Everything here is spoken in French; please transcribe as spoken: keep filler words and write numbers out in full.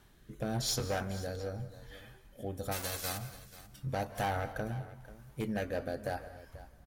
Ba Swamidaza, Rudradaza, Ba Taraka et Nagabadha.